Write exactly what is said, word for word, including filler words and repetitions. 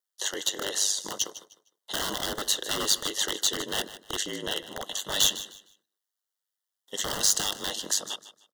three two S module. Head on over to E S P thirty-two net if you need more information. If you want to start making some